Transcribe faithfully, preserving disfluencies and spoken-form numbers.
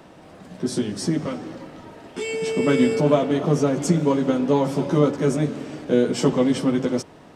Köszönjük szépen! És akkor megyünk tovább, még hozzá egy cimbali band dal fog következni. Sokan ismeritek ezt.